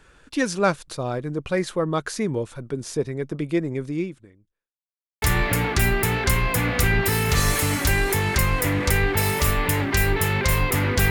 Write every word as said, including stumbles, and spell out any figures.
Mitya's left side in the place where Maximov had been sitting at the beginning of the evening.